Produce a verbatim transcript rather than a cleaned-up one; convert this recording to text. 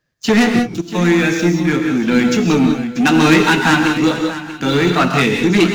Trước hết, chúng tôi xin được gửi lời chúc mừng năm mới an khang thịnh vượng tới toàn thể quý vị